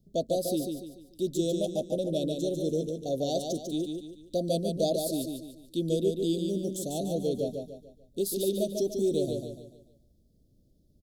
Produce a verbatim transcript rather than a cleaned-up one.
ਪਤਾ ਸੀ ਕਿ ਜੇ ਮੈਂ ਆਪਣੇ ਮੈਨੇਜਰ ਵਿਰੁੱਧ ਆਵਾਜ਼ ਚੁੱਕੀ ਤਾਂ ਮੈਨੂੰ ਡਰ ਸੀ ਕਿ ਮੇਰੀ ਟੀਮ ਨੂੰ ਨੁਕਸਾਨ ਹੋਵੇਗਾ, ਇਸ ਲਈ ਮੈਂ ਚੁੱਪ ਹੀ ਰਿਹਾ।